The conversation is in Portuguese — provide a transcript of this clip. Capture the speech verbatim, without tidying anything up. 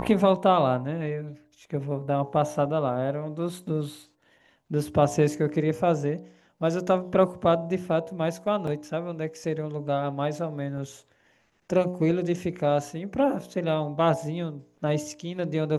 que voltar lá, né? Eu acho que eu vou dar uma passada lá. Era um dos, dos, dos passeios que eu queria fazer. Mas eu estava preocupado de fato mais com a noite, sabe? Onde é que seria um lugar mais ou menos tranquilo de ficar assim, pra, sei lá, um barzinho na esquina de onde eu